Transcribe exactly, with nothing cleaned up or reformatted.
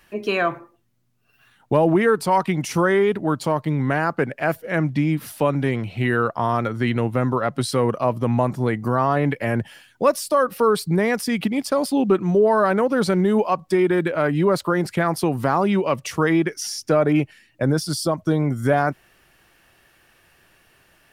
Thank you. Well, we are talking trade. We're talking M A P and F M D funding here on the November episode of the Monthly Grind. And let's start first. Nancy, can you tell us a little bit more? I know there's a new updated uh, U S Grains Council value of trade study, and this is something that